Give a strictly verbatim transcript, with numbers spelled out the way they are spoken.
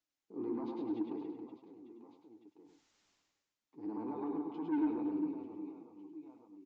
Eu leio bastante até. Ainda mais agora que eu sou obrigado a ler.